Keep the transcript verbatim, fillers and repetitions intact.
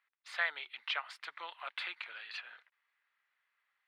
Semi-adjustable articulator.